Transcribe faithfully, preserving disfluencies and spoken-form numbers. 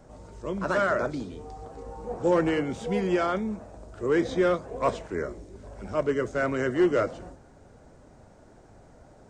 From Avanti, Paris. Bambini. Born in Smiljan, Croatia, Austria. And how big a family have you got, sir?